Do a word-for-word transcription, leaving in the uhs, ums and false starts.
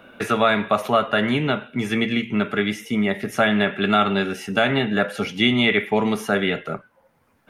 Призываем посла Танина незамедлительно провести неофициальное пленарное заседание для обсуждения реформы Совета.